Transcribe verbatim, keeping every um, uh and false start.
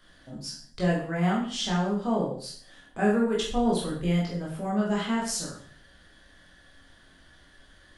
dug round, shallow holes, over which poles were bent in the form of a half circle.